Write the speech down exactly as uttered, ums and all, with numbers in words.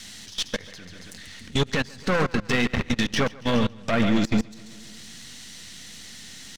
spectrum. You can store the data in the job mode by using